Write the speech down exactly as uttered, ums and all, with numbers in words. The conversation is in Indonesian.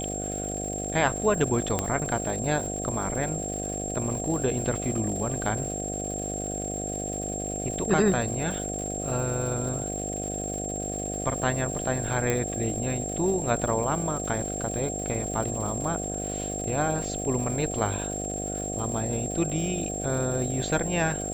Eh aku ada bocoran katanya kemarin temenku udah interview duluan kan. Itu katanya eh, pertanyaan-pertanyaan H R D-nya itu nggak terlalu lama, kayak katanya kayak paling lama ya sepuluh menit lah. Lamanya itu di uh, usernya.